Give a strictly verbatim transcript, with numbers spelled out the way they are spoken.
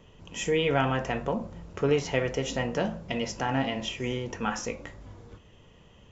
Sree Ramar Temple Police Heritage Centre and Istana and Sri Temasek